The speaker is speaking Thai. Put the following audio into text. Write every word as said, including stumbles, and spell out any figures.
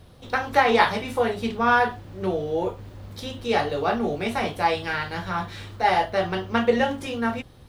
ตั้งใจอยากให้พี่เฟิร์นคิดว่าหนูขี้เกียจหรือว่าหนูไม่ใส่ใจงานนะคะแต่แต่มันมันเป็นเรื่องจริงนะพี่